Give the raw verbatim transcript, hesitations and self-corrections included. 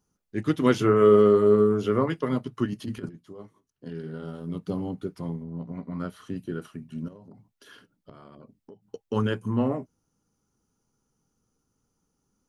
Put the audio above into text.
Écoute, moi, je, j'avais envie de parler un peu de politique avec toi, et euh, notamment peut-être en, en- en Afrique et l'Afrique du Nord. Euh, Honnêtement,